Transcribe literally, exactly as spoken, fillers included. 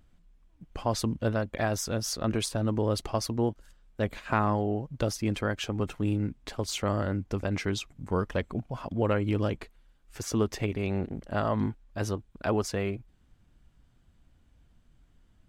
possible, like as as understandable as possible. Like, how does the interaction between Telstra and the ventures work? Like, what are you like facilitating um, as a, I would say,